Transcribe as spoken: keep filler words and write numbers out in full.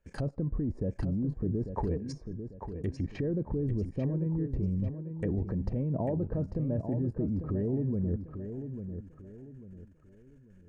Custom preset to use for this quiz. If you share the quiz with someone in your team, it will contain all the custom messages that you created when you're